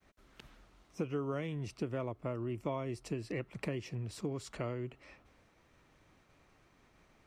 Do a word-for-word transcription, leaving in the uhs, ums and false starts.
The deranged developer revised his application source code